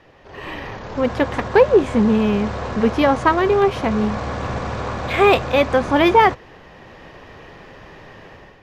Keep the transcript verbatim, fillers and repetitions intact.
もうちょっとかっこいいですね。無事収まりましたね。はい、えっと、それじゃあ、